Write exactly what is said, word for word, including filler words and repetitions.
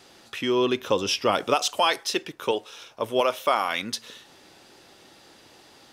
purely because of strike. But that's quite typical of what I find